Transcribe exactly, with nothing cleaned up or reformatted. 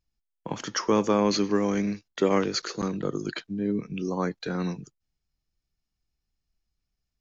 After twelve hours of rowing, Darius climbed out of the canoe and lied down on the